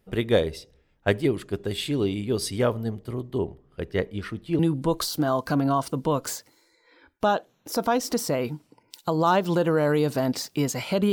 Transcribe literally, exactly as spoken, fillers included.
напрягаясь, а девушка тащила ее с явным трудом, хотя и шутила. New book smell coming off the books. But suffice to say, a live literary event is a heady